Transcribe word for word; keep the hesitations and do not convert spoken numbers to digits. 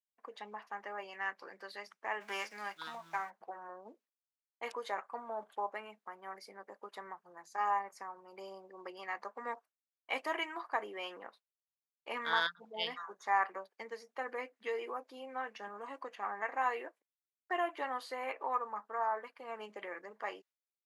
escuchan bastante vallenato, entonces tal vez no es como Ujú. tan común escuchar como pop en español, sino que escuchan más una salsa, un merengue, un vallenato, como estos ritmos caribeños. Es más Ah, común okey. escucharlos. Entonces, tal vez yo digo aquí, no, yo no los escuchaba en la radio, pero yo no sé, o lo más probable es que en el interior del país